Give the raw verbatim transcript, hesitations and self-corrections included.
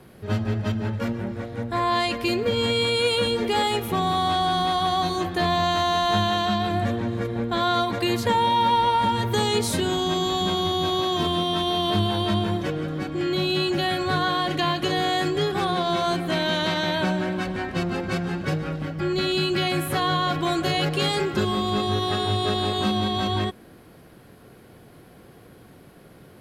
Ai, que ninguém volta ao que já deixou. Ninguém larga a grande roda. Ninguém sabe onde é que andou.